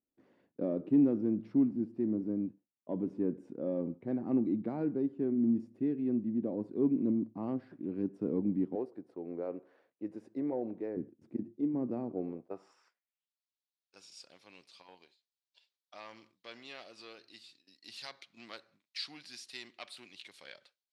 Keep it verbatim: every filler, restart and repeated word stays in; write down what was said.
äh, Kinder sind, Schulsysteme sind, ob es jetzt, äh, keine Ahnung, egal welche Ministerien, die wieder aus irgendeinem Arschritze irgendwie rausgezogen werden, geht es immer um Geld. Es geht immer darum. Und das, das ist einfach nur traurig. Ähm, bei mir, also ich, ich habe mein Schulsystem absolut nicht gefeiert.